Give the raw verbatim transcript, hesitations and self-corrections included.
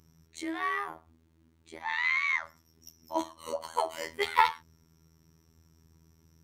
Chill out. Chill out. Oh, oh, that.